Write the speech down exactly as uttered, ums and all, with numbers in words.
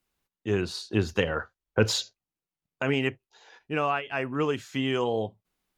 is is there. That's I mean, it you know, I I really feel